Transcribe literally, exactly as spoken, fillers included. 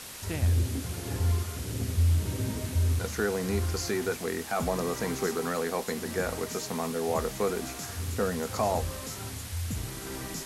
Stand. It's really neat to see that we have one of the things we've been really hoping to get, which is some underwater footage during a call.